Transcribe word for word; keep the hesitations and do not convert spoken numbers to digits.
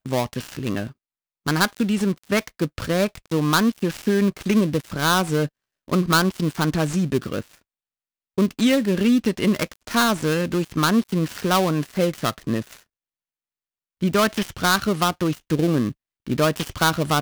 Worteflinge. Man hat zu diesem Zweck geprägt so manche schön klingende Phrase und manchen Fantasiebegriff. Und ihr gerietet in Ekstase durch manchen schlauen Fälscherkniff. Die deutsche Sprache ward durchdrungen, die deutsche Sprache ward